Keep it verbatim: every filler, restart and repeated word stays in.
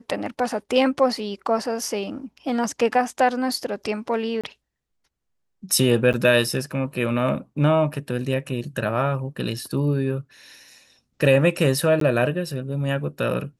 tener pasatiempos y cosas en, en las que gastar nuestro tiempo libre. Sí, es verdad, eso es como que uno, no, que todo el día que el trabajo, que el estudio. Créeme que eso a la larga se vuelve muy agotador.